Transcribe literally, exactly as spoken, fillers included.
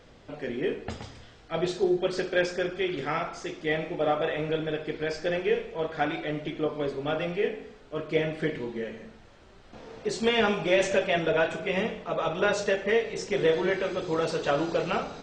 करिए। अब इसको ऊपर से प्रेस करके यहां से कैन को बराबर एंगल में रख के प्रेस करेंगे और खाली एंटी क्लॉकवाइज घुमा देंगे और कैन फिट हो गया है। इसमें हम गैस का कैन लगा चुके हैं। अब अगला स्टेप है इसके रेगुलेटर को थोड़ा सा चालू करना।